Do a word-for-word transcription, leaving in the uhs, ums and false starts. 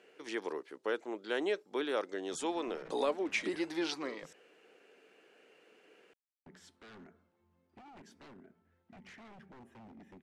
в Европе. Поэтому для них были организованы плавучие, передвижные.